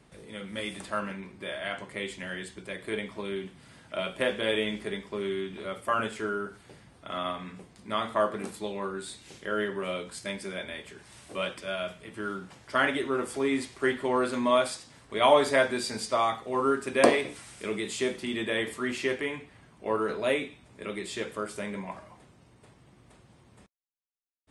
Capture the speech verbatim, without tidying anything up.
you know, may determine the application areas, but that could include uh, pet bedding, could include uh, furniture, um, non-carpeted floors, area rugs, things of that nature. But uh, if you're trying to get rid of fleas, Precor is a must. We always have this in stock. Order it today. It'll get shipped to you today, free shipping. Order it late. It'll get shipped first thing tomorrow.